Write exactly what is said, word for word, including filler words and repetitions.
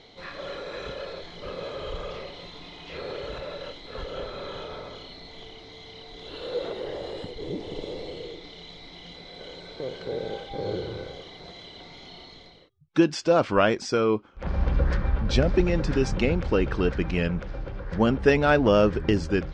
Good stuff, right? So, jumping into this gameplay clip again, one thing I love is that